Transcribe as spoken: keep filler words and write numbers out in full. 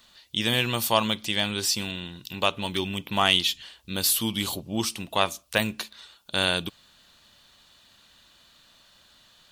E da mesma forma que tivemos assim um, um Batmobile muito mais maçudo e robusto, um quase tanque uh, do